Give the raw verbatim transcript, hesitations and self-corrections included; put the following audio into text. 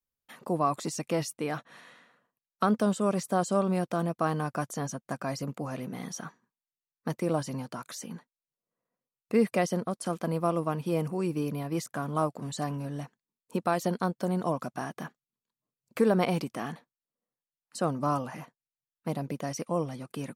kuvauksissa kesti ja Anton suoristaa sormiotaan ja painaa katseensa takaisin puhelimeensa. Mä tilasin jo taksin. Pyyhkäisen otsaltani valuvan hien huiviin ja viskaan laukun sängylle. Hipaisen Antonin olkapäätä. Kyllä me ehditään. Se on valhe. Meidän pitäisi olla jo kirkossa.